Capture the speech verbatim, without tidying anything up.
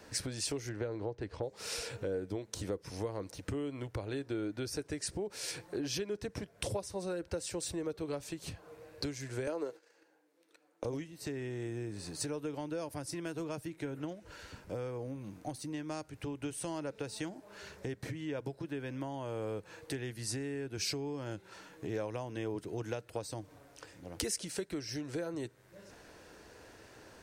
Exposition Jules Verne grand écran, euh, donc qui va pouvoir un petit peu nous parler de, de cette expo. J'ai noté plus de trois cents adaptations cinématographiques de Jules Verne. Ah oui, c'est, c'est l'ordre de grandeur. Enfin, cinématographique, non. Euh, on, en cinéma, plutôt deux cents adaptations. Et puis, il y a beaucoup d'événements euh, télévisés, de shows. Euh, et alors là, on est au, au-delà de trois cents. Voilà. Qu'est-ce qui fait que Jules Verne est